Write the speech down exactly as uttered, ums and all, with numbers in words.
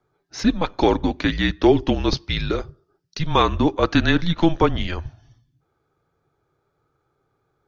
Se m'accorgo che gli hai tolto una spilla, ti mando a tenergli compagnia.